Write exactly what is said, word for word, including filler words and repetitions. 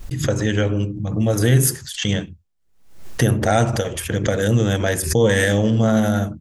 que fazia já algum- algumas vezes, que tu tinha tentado, tava te preparando, né? Mas, pô, é uma